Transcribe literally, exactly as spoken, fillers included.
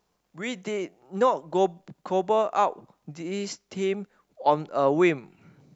We did not go cobble out this team on a whim.